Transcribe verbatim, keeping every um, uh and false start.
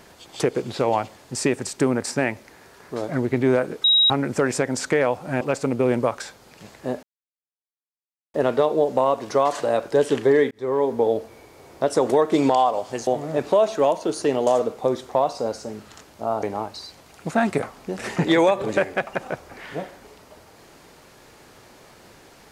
tip it and so on, and see if it's doing its thing. Right. And we can do that at one hundred thirty second scale at less than a billion bucks. And, and I don't want Bob to drop that, but that's a very durable, that's a working model. It's, oh, yeah. And plus, you're also seeing a lot of the post-processing. Uh, very nice. Well, thank you. Yeah. You're welcome. Yeah.